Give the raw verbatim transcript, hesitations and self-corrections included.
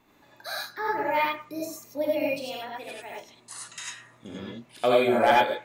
I'll wrap this flavor jam up in a present. Mm-hmm. Oh, you're gonna wrap it?